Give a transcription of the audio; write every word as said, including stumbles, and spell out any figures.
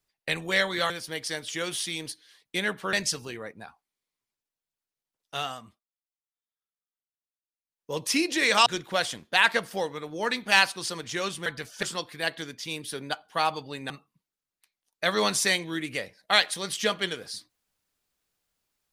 and where we are, this makes sense. Joe seems interprehensively right now. Um. Well, T J Hall, good question. Back up forward, but awarding Pascal some of Joe's defensive connector to the team, so not, probably not. Everyone's saying Rudy Gay. All right, so let's jump into this.